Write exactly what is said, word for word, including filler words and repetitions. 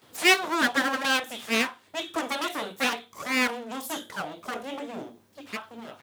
ช่างหัวตาประมาณสิคะนี่คุณจะไม่สนใจความรู้สึกของคนที่มาอยู่ที่พักคุณเหรอ